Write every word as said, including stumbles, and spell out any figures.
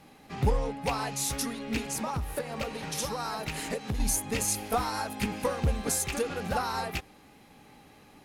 Worldwide Street meets my family tribe. At least this five confirming we're still alive.